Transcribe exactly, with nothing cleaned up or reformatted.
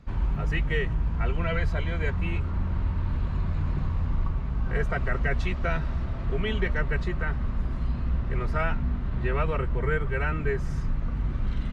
Así que alguna vez salió de aquí esta carcachita, humilde carcachita, que nos ha llevado a recorrer grandes